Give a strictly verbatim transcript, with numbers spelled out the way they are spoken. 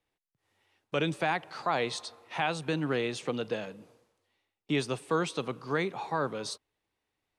But in fact, Christ has been raised from the dead. He is the first of a great harvest,